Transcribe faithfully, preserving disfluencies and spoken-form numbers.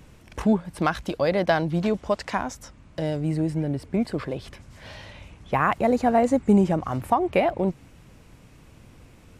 Puh, jetzt macht die Eure da einen Videopodcast. Äh, wieso ist denn das Bild so schlecht? Ja, ehrlicherweise bin ich am Anfang, gell? Und